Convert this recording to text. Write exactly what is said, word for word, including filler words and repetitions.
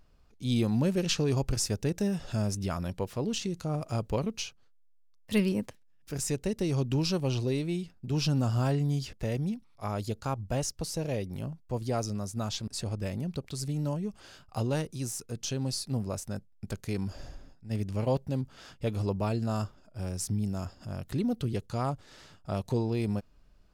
І ми вирішили його присвятити з Діаною Попфалуші, яка поруч. Привіт. Присвятити його дуже важливій, дуже нагальній темі, яка безпосередньо пов'язана з нашим сьогоденням, тобто з війною, але із чимось, ну, власне, таким невідворотним, як глобальна зміна клімату, яка, коли ми